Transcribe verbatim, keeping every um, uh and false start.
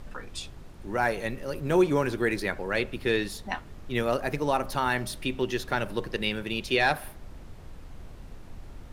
for each. Right, and like know what you own is a great example, right? Because yeah. you know, I think a lot of times people just kind of look at the name of an E T F